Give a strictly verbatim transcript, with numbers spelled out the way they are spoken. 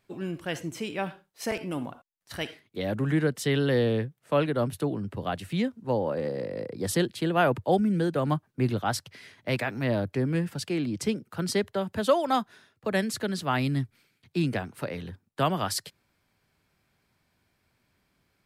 Folkedomstolen præsenterer sag nummer tre. Ja, du lytter til øh, Folkedomstolen på Radio fire, hvor øh, jeg selv, Tjelle Vejrup, og min meddommer, Mikkel Rask, er i gang med at dømme forskellige ting, koncepter, personer på danskernes vegne. En gang for alle. Dommer Rask.